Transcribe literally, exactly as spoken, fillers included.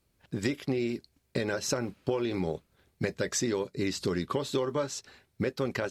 δείχνει ένα σαν πόλεμο μεταξύ ο ιστορικός Ζόρμπας με τον